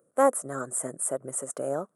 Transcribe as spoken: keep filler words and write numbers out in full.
"That's nonsense," said Missus Dale.